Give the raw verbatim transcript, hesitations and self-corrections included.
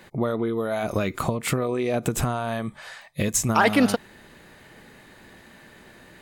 where we were at, like, culturally at the time. It's not. I can. T-